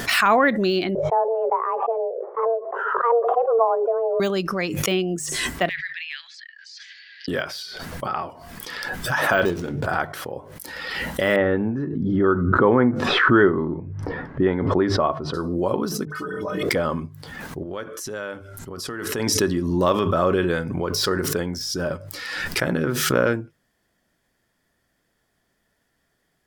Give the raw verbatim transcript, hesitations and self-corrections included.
empowered me and showed me that I can, I'm, I'm capable of doing really great things that everybody else is. Yes. Wow. That is impactful. And you're going through being a police officer. What was the career like? Um, what uh, what sort of things did you love about it, and what sort of things uh, kind of uh,